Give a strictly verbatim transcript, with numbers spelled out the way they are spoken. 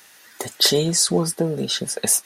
The chase was delicious, especially